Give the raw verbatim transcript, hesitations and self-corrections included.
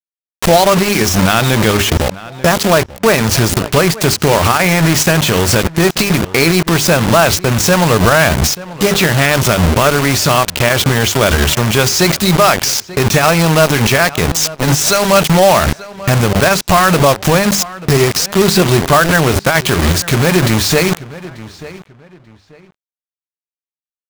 Quality is non-negotiable. That's why Quince is the place to score high-end essentials at fifty to eighty percent less than similar brands. Get your hands on buttery soft cashmere sweaters from just sixty bucks, Italian leather jackets, and so much more. And the best part about Quince, they exclusively partner with factories committed to safe